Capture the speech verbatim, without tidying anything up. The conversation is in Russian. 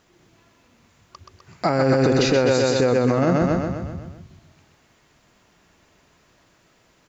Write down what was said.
А это часть одна.